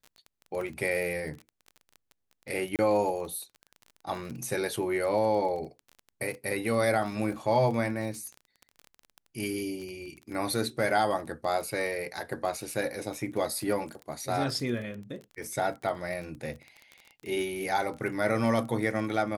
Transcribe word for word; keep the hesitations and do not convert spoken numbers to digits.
porque ellos am, se les subió, e- ellos eran muy jóvenes y no se esperaban que pase, a que pase ese- esa situación que Ese pasara. accidente. Exactamente. Y a lo primero no lo cogieron de la